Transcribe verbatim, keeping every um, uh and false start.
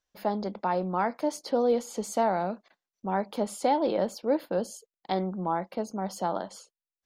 defended by Marcus Tullius Cicero, Marcus Caelius Rufus, and Marcus Marcellus.